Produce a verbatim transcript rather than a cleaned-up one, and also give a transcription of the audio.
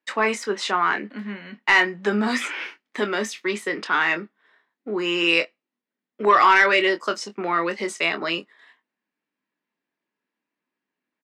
twice with Sean. Mm-hmm. And the most the most recent time, we were on our way to the Cliffs of Moher with his family.